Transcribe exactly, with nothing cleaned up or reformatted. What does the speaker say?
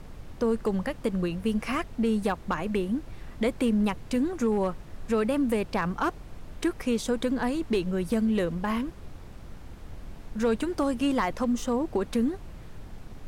Tôi cùng các tình nguyện viên khác đi dọc bãi biển để tìm nhặt trứng rùa, rồi đem về trạm ấp trước khi số trứng ấy bị người dân lượm bán. Rồi chúng tôi ghi lại thông số của trứng.